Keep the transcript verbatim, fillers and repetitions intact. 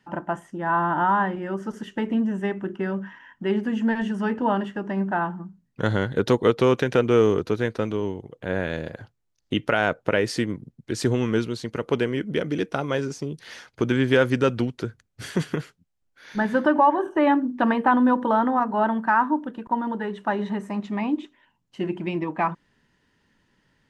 para passear. Ah, eu sou suspeita em dizer, porque eu, desde os meus dezoito anos que eu tenho carro. Aham. Eu tô, eu tô tentando, eu tô tentando é, ir pra, pra esse, esse rumo mesmo, assim, pra poder me, me habilitar mais, assim, poder viver a vida adulta. Mas eu tô igual você, também tá no meu plano agora um carro, porque como eu mudei de país recentemente, tive que vender o carro